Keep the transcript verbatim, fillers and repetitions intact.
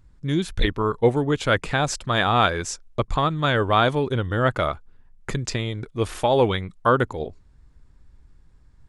newspaper over which I cast my eyes upon my arrival in America contained the following article.